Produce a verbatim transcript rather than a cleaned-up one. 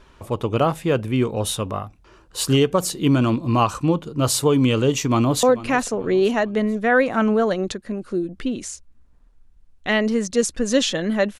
Fotografija dviju osoba. Slijepac imenom Mahmud na svojim je leđima nosio... Lord Castlereagh had been very unwilling to conclude peace, and his disposition had